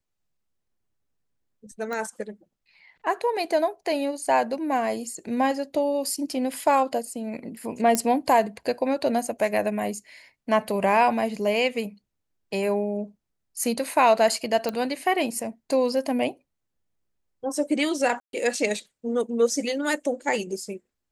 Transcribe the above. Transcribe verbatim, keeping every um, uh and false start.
Antes da máscara? Atualmente eu não tenho usado mais, mas eu tô sentindo falta, assim, vo- mais vontade, porque como eu tô nessa pegada mais natural, mais leve, eu sinto falta, acho que dá toda uma diferença. Tu usa também? Nossa, eu queria usar, porque assim, acho que o meu, meu cílio não é tão caído assim.